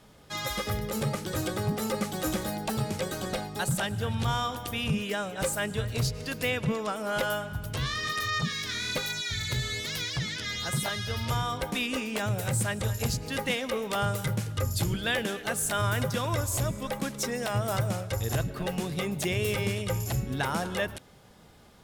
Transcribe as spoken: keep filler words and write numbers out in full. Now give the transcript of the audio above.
असांजो माओ पीउ आ असांजो इष्ट देव आ असांजो माओ पीउ आ असांजो इष्ट देव आ झूलण असांजो सब कुछ आ रख मुहिंजे लाल